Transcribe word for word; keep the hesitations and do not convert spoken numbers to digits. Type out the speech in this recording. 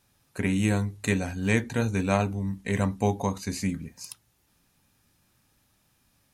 Creían que las letras del álbum eran poco accesibles.